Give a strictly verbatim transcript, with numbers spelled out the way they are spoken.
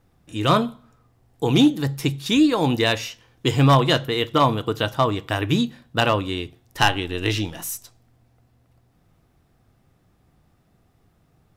ایران امید و تکیه عمده‌اش به حمایت و اقدام قدرت‌های غربی برای تغییر رژیم است.